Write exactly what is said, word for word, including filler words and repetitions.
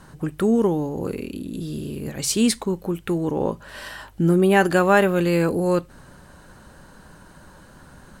культуру и российскую культуру, но меня отговаривали от